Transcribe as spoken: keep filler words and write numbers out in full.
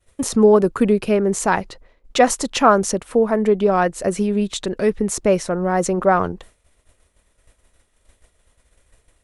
Once more the kudu came in sight, just a chance at four hundred yards as he reached an open space on rising ground.